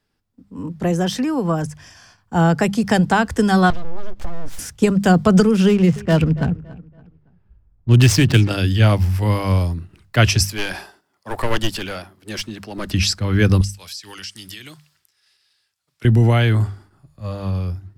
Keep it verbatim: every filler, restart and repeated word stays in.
произошли у вас? Какие контакты наладили? С кем-то подружились, скажем так? Ну, действительно, я в качестве руководителя внешнедипломатического ведомства всего лишь неделю пребываю.